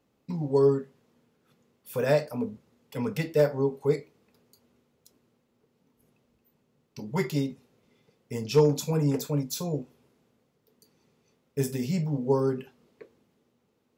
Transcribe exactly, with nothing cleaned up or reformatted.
word for that. I'm gonna I'm gonna get that real quick. The wicked in Job twenty and twenty-two is the Hebrew word